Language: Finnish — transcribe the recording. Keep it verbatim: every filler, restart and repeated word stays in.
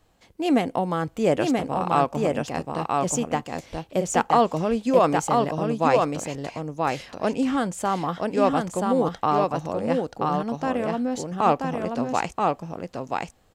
Nimenomaan tiedostavaa Nimenomaan alkoholin, tiedostavaa käyttöä, alkoholin ja sitä, käyttöä, että sitä, alkoholin juomiselle, alkoholin on, juomiselle on vaihtoehto. On ihan sama, on juovatko ihan muut alkoholia, muut, kunhan on tarjolla myös alkoholit on vaihtoehto.